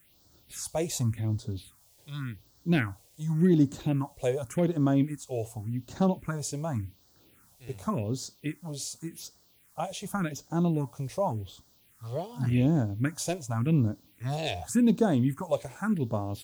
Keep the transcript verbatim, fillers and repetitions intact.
Space Encounters. Mm. Now, you really cannot play it. I tried it in main. It's awful. You cannot play this in main mm. because it was. It's. I actually found out it's analog controls. Right. Yeah, makes sense now, doesn't it? Yeah. Because in the game, you've got like a handlebars